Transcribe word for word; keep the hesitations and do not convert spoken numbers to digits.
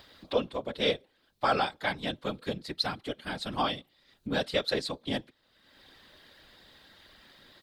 ต้นทั่วประเทศภาระการเรียนเพิ่มขึ้น สิบสามจุดห้า ส่วนร้อยเมื่อเทียบใส่ศกเรียน